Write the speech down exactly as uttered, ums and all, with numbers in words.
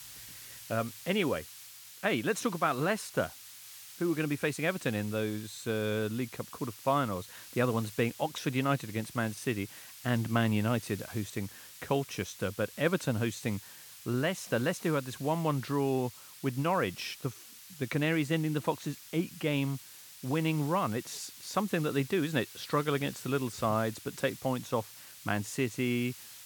Um, anyway, hey, let's talk about Leicester, who are going to be facing Everton in those uh, League Cup quarter-finals. The other ones being Oxford United against Man City and Man United hosting Colchester. But Everton hosting Leicester. Leicester who had this one one draw with Norwich. The, the Canaries ending the Foxes' eight-game winning run. It's something that they do, isn't it? Struggle against the little sides, but take points off Man City,